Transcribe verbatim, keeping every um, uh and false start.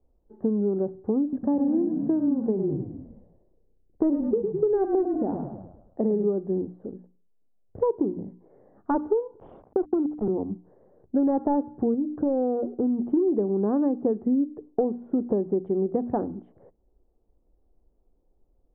Când un răspuns care însă nu veni. Persiști în a plăcea, reluă dânsul. Prea bine, atunci să continuăm. Dumneata spui că în timp de un an ai cheltuit o sută zece mii de franci.